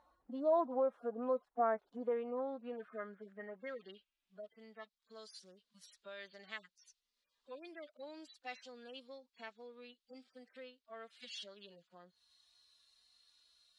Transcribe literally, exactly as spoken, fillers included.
The old were for the most part either in old uniforms of the nobility, buttoned up closely with spurs and hats, or in their own special naval, cavalry, infantry, or official uniform.